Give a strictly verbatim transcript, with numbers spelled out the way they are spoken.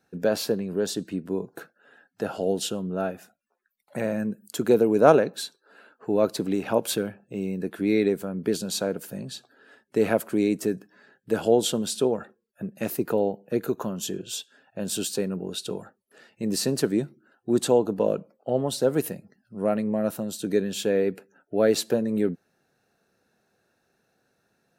the best-selling recipe book, The Wholesome Life. And together with Alex, who actively helps her in the creative and business side of things, they have created The Wholesome Store, an ethical, eco-conscious, and sustainable store. In this interview, we talk about almost everything: running marathons to get in shape, why spending your